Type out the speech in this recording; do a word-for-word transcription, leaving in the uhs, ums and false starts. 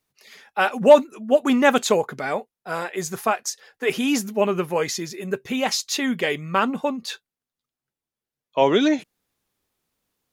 Uh, one, what we never talk about uh, is the fact that he's one of the voices in the P S two game Manhunt. Oh, really?